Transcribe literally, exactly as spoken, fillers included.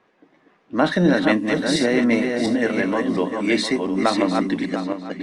Más generalmente, sea M un R módulo y S un magma multiplicador.